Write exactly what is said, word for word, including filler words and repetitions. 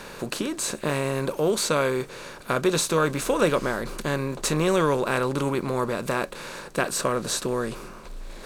kids, and also a bit of story before they got married. And Tanila will add a little bit more about that that side of the story.